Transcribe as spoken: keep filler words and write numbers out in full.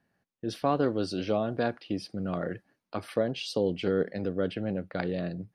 His father was Jean-Baptiste Menard, a French soldier in the regiment of Guyenne.